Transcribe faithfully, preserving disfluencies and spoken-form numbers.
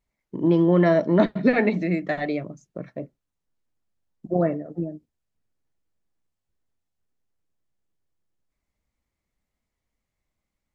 Ninguna, no lo necesitaríamos. Perfecto. Bueno, bien.